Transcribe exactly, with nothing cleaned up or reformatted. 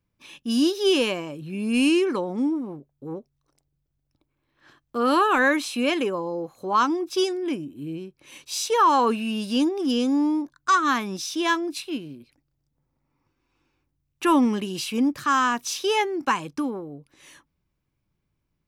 一夜鱼龙舞。蛾儿雪柳黄金缕，笑语盈盈暗香去。众里寻他千百度，